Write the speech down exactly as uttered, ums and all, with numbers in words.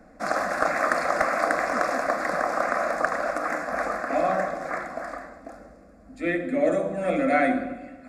और जो एक गौरवपूर्ण लड़ाई